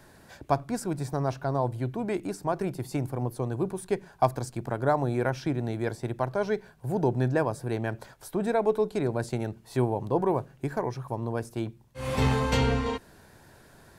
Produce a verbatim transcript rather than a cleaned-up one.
Подписывайтесь на наш канал в ютубе и смотрите все информационные выпуски, авторские программы и расширенные версии репортажей в удобное для вас время. В студии работал Кирилл Васенин. Всего вам доброго и хороших вам новостей.